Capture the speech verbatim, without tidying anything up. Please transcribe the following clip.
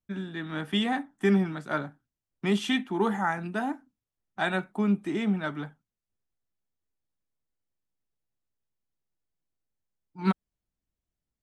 اللي ما فيها تنهي المسألة. مشيت وروحي عندها. أنا كنت إيه من قبلها؟